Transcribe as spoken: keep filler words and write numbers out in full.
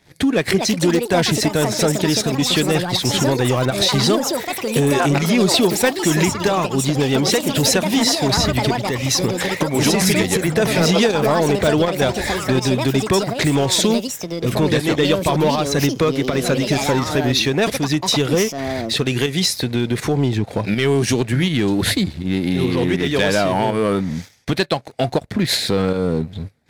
Toute la critique de l'État chez ces syndicalistes révolutionnaires, qui sont souvent d'ailleurs anarchisants, euh, est liée aussi au fait que l'État, au dix-neuvième siècle, est au service aussi du capitalisme. C'est l'État fusilleur, hein, on n'est pas loin de, la, de, de, de l'époque où Clémenceau, euh, condamné d'ailleurs par Maurras à l'époque et par les syndicalistes révolutionnaires, faisait tirer sur les grévistes de, de Fourmies, je crois. Mais aujourd'hui aussi. Il, aujourd'hui d'ailleurs aussi. Euh, peut-être en, encore plus. Euh,